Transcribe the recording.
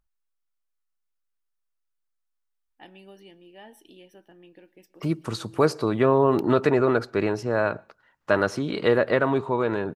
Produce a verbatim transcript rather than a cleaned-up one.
amigos y amigas, y eso también creo que es Sí, por positivo, ¿no? supuesto. Yo no he tenido una experiencia tan así. Era, era muy joven en-